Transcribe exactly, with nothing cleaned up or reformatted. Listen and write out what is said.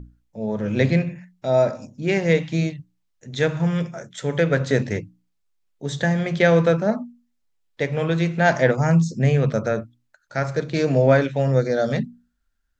और लेकिन अ, ये है कि जब हम छोटे बच्चे थे उस टाइम में क्या होता था, टेक्नोलॉजी इतना एडवांस नहीं होता था, खास करके मोबाइल फोन वगैरह में।